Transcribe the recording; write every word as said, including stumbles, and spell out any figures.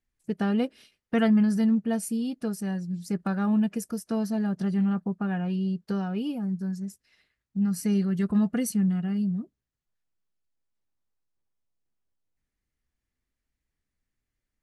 respetable, pero al menos den un placito, o sea, se paga una que es costosa, la otra yo no la puedo pagar ahí todavía, entonces, no sé, digo yo cómo presionar ahí, ¿no?